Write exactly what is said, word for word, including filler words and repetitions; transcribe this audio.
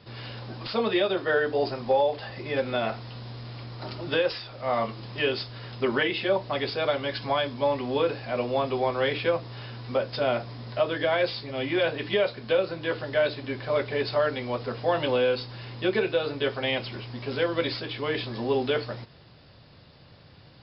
Some of the other variables involved in uh, this um, is the ratio. Like I said, I mixed my bone to wood at a one to one ratio, but uh, other guys, you know, you ask, if you ask a dozen different guys who do color case hardening what their formula is, you'll get a dozen different answers because everybody's situation is a little different.